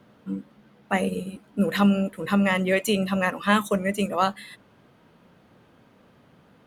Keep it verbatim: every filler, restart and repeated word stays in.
อืม ไป หนูทำ หนูทำงานเยอะจริง ทำงาน อยู่ ห้า คนก็จริง แต่ว่า